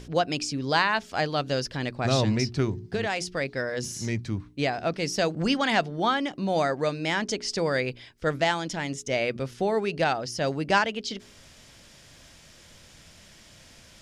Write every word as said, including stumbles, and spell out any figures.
What makes you laugh? I love those kind of questions. No, me too. Good icebreakers. Me too. Yeah. Okay, so we want to have one more romantic story for Valentine's Day before we go. So we got to get you to...